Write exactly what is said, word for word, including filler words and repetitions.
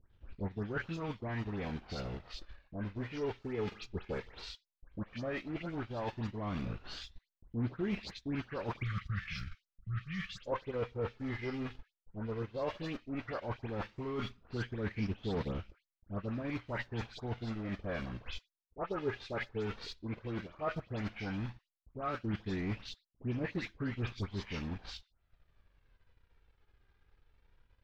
of the retinal ganglion cells and visual field defects, which may even result in blindness. Increased intraocular pressure, reduced ocular perfusion, and the resulting intraocular fluid circulation disorder are the main factors causing the impairment. Other risk factors include hypertension, diabetes, genetic predispositions,